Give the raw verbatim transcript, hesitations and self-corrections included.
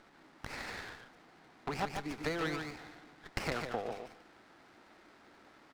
We have to be very careful